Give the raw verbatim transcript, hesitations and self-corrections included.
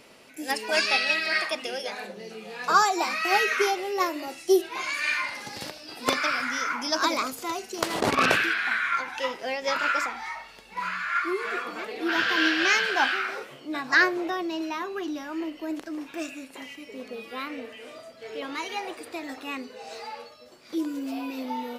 Más fuerte, no importa que te oigan. Hola, soy Cielo la Motita. Di, di lo que Hola, te... soy Cielo la Motita. Ok, ahora de otra cosa. Iba caminando, nadando en el agua y luego me encuentro un pecesote de vegano. Pero más grande que ustedes lo crean. Y me